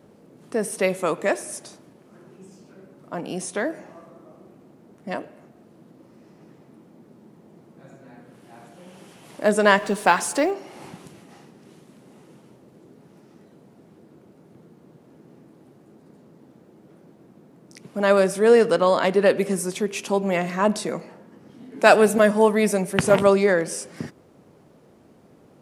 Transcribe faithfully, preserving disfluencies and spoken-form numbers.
To stay focused on Easter. Yep. As an act of fasting. When I was really little, I did it because the church told me I had to. That was my whole reason for several years.